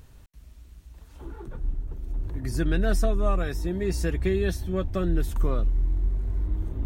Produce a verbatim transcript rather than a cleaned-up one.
Gezmen-as aḍar-is imi yesserka-as-d waṭṭan n sskeṛ.